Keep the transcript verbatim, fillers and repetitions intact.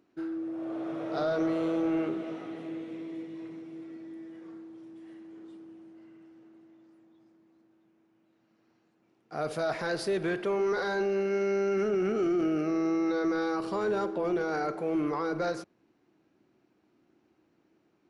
آمين. أفحسبتم أنما خلقناكم عبثا